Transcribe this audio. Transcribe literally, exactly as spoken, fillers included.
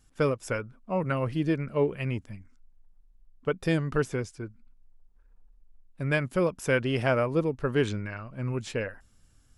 Philip said, "Oh no, he didn't owe anything." But Tim persisted. And then Philip said he had a little provision now and would share.